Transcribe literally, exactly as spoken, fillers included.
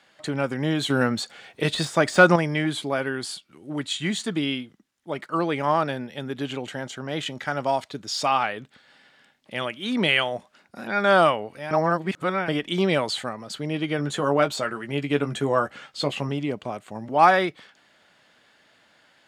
to another newsrooms, it's just like suddenly newsletters, which used to be like early on in, in the digital transformation, kind of off to the side. And like email, I don't know. I don't want to get emails from us. We need to get them to our website, or we need to get them to our social media platform. Why?